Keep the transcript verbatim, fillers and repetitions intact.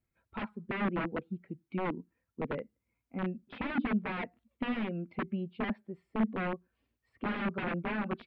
possibility of what he could do with it, and changing that theme to be just a simple scale going down, which